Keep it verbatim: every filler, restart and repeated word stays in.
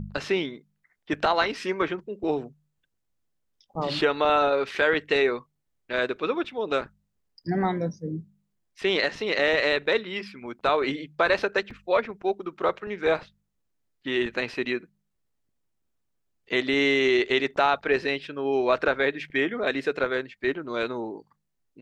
Assim, que tá lá em cima junto com o Corvo. Se Qual? chama Fairy Tail. É, depois eu vou te mandar. Não manda assim. Sim, é assim, é, é belíssimo e tal. E, e parece até que foge um pouco do próprio universo que ele tá inserido. Ele, ele tá presente no Através do Espelho, Alice através do espelho, não é no,